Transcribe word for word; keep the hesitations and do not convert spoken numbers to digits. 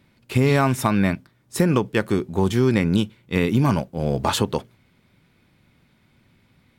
慶安さんねんせんろっぴゃくごじゅうねんに、えー、今の場所と